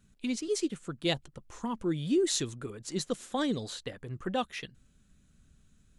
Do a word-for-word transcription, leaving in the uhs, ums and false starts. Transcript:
It is easy to forget that the proper use of goods is the final step in production.